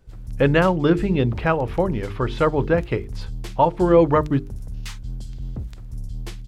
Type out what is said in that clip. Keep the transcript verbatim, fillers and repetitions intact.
and now living in California for several decades. Alfaro represents